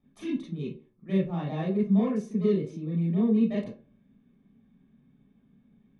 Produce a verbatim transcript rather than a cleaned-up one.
Tempt me, replied I, with more civility when you know me better.